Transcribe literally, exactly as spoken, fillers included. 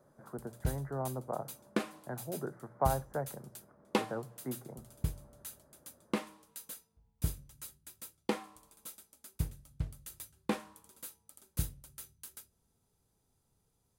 with a stranger on the bus and hold it for five seconds without speaking.